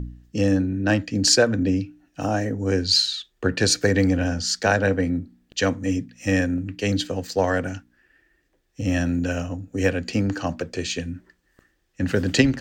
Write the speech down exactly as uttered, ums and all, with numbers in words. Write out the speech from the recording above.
In nineteen seventy, I was participating in a skydiving jump meet in Gainesville, Florida, and uh, we had a team competition. And for the team